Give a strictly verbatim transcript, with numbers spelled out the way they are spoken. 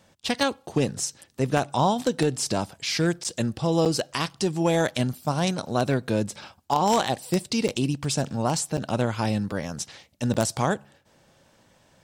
Check out Quince. They've got all the good stuff, shirts and polos, activewear, and fine leather goods, all at fifty to eighty percent less than other high-end brands. And the best part?